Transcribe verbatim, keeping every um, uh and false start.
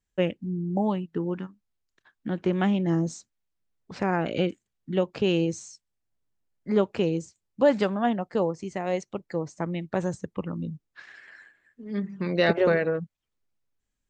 Fue muy duro. No te imaginas, o sea, eh, lo que es, lo que es. Pues yo me imagino que vos sí sabes porque vos también pasaste por lo mismo. Ujú, de Pero, acuerdo.